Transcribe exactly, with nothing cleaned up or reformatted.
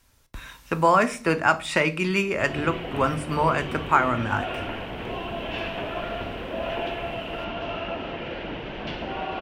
The boy stood up shakily and looked once more at the pyramid.